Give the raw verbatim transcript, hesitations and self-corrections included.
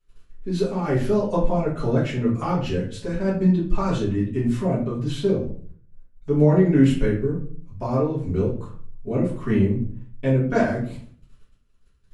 His eye fell upon a collection of objects that had been deposited in front of the sill. The morning newspaper, a bottle of milk, one of cream, and a bag